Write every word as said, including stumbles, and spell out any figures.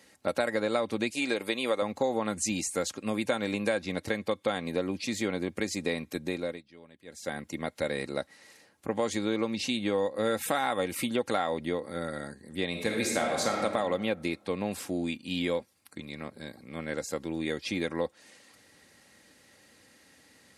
La targa dell'auto dei killer veniva da un covo nazista, novità nell'indagine a trentotto anni dall'uccisione del presidente della regione Piersanti Mattarella. A proposito dell'omicidio eh, Fava, il figlio Claudio eh, viene intervistato. Santa Paola mi ha detto non fui io, quindi no, eh, non era stato lui a ucciderlo.